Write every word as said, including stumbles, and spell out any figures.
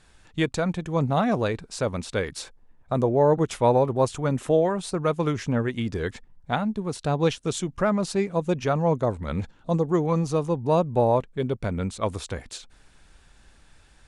He attempted to annihilate seven states, and the war which followed was to enforce the Revolutionary Edict and to establish the supremacy of the general government on the ruins of the blood-bought independence of the states.